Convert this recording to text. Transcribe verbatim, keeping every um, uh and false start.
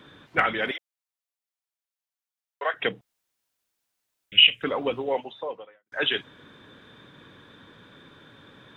نعم يعني مركب. الشق الأول هو مصادرة يعني من أجل